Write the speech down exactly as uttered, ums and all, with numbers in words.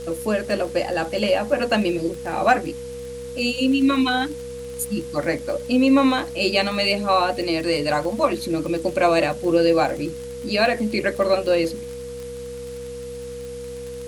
fuerte a la, a la pelea, pero también me gustaba Barbie. Y mi mamá, sí, correcto. Y mi mamá, ella no me dejaba tener de Dragon Ball, sino que me compraba era puro de Barbie. Y ahora que estoy recordando eso,